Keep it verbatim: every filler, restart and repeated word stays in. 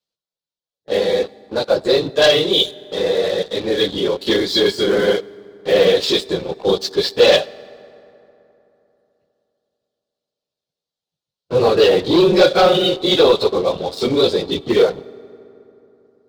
えー、なんか全体に、えー、エネルギーを吸収する、えー、システムを構築して、なので銀河間移動とかがもうスムーズにできるように